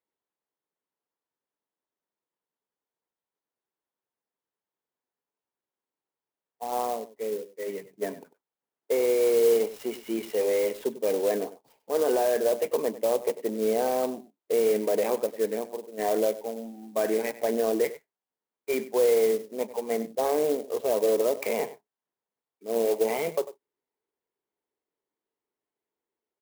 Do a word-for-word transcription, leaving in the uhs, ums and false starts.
Ah, ok, ok, entiendo. Eh, sí, sí, se ve súper bueno. Bueno, la verdad te he comentado que tenía eh, en varias ocasiones oportunidad de hablar con varios españoles y pues me comentan, o sea, de verdad que me dejan